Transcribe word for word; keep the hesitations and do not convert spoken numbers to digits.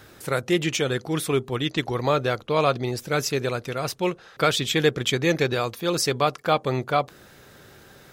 strategice ale cursului politic urmat de actuala administrație de la Tiraspol, ca și cele precedente de altfel, se bat cap în cap.